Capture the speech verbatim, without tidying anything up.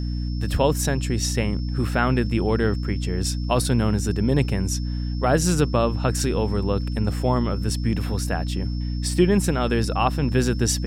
The twelfth century saint who founded the Order of Preachers, also known as the Dominicans, rises above Huxley Overlook in the form of this beautiful statue. Students and others often visit this space